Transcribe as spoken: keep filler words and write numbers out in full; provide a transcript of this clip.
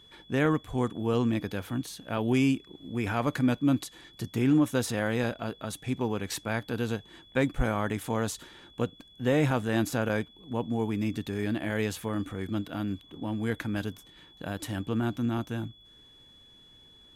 Their report will make a difference. Uh, we we have a commitment to dealing with this area as, as people would expect. It is a big priority for us, but they have then set out what more we need to do in areas for improvement, and when we're committed uh, to implementing that then.